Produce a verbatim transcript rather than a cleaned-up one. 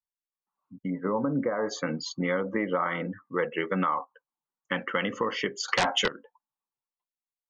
The Roman garrisons near the Rhine were driven out, and twenty-four ships captured.